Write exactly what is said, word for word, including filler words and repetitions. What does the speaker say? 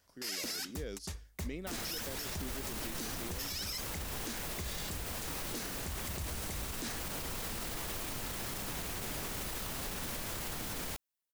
clearly already is, may not be a better shooter than Jason Tatum.